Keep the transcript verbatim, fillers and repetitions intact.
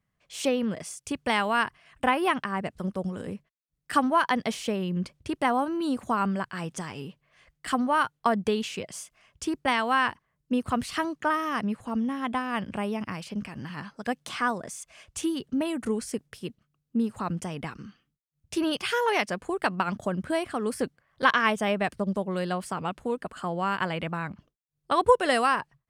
shameless ที่แปลว่าไร้อย่างอายแบบตรงๆเลยคำว่า unashamed ที่แปลว่ามีความละอายใจคำว่า audacious ที่แปลว่ามีความช่างกล้ามีความหน้าด้านไร้อย่างอายเช่นกันนะคะแล้วก็ callous ที่ไม่รู้สึกผิดมีความใจดำทีนี้ถ้าเราอยากจะพูดกับบางคนเพื่อให้เขารู้สึกละอายใจแบบตรงๆเลยเราสามารถพูดกับเขาว่าอะไรได้บ้างเราก็พูดไปเลยว่า